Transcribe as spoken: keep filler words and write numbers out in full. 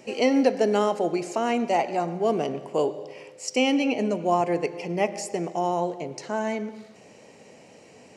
At the end of the novel, we find that young woman, quote, standing in the water that connects them all in time